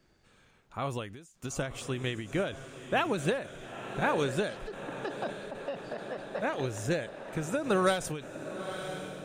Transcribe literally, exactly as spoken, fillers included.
I was like, this this actually may be good. That was it. That was it. That was it. Because then the rest would...